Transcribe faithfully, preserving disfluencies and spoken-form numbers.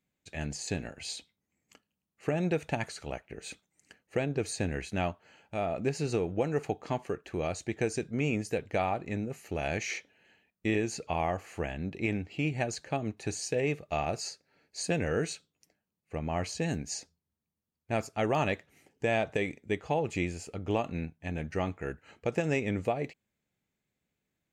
and sinners. Friend of tax collectors. Friend of sinners. Now, uh, this is a wonderful comfort to us because it means that God in the flesh is our friend, and he has come to save us, sinners, from our sins. Now, it's ironic that they, they call Jesus a glutton and a drunkard, but then they invite